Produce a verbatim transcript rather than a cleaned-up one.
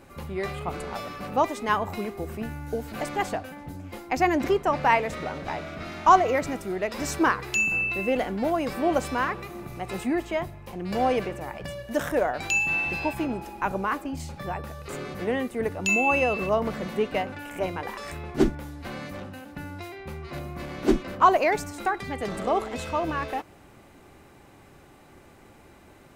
hier schoon te houden. Wat is nou een goede koffie of espresso? Er zijn een drietal pijlers belangrijk. Allereerst natuurlijk de smaak. We willen een mooie volle smaak met een zuurtje en een mooie bitterheid. De geur. De koffie moet aromatisch ruiken. We willen natuurlijk een mooie, romige, dikke crema laag. Allereerst start met het droog en schoonmaken